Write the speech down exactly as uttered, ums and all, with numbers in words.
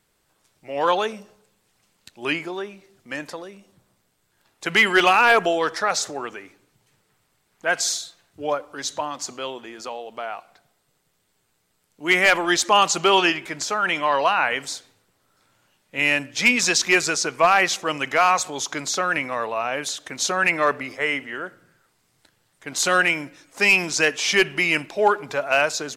morally, legally, mentally, to be reliable or trustworthy. That's what responsibility is all about. We have a responsibility concerning our lives, and Jesus gives us advice from the Gospels concerning our lives, concerning our behavior, concerning things that should be important to us as